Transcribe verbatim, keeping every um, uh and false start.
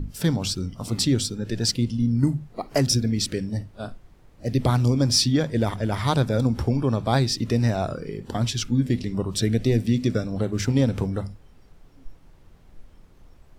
fem år siden og for ti år siden, at det, der skete lige nu, var altid det mest spændende? Ja. Er det bare noget, man siger, eller, eller har der været nogle punkter undervejs i den her øh, branches udvikling, hvor du tænker, det har virkelig været nogle revolutionerende punkter?